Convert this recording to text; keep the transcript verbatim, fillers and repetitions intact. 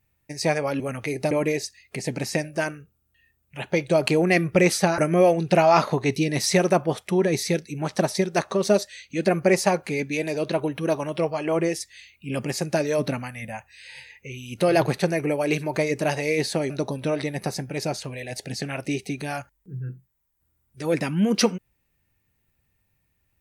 de valor, bueno, qué valores que se presentan respecto a que una empresa promueva un trabajo que tiene cierta postura y, cier- y muestra ciertas cosas, y otra empresa que viene de otra cultura con otros valores y lo presenta de otra manera. Y toda la cuestión del globalismo que hay detrás de eso, y cuánto control tienen estas empresas sobre la expresión artística. Uh-huh. De vuelta, mucho...